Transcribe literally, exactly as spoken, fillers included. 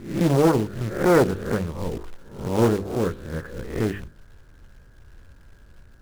You mortals confer the string of hope, and all your course and expectation.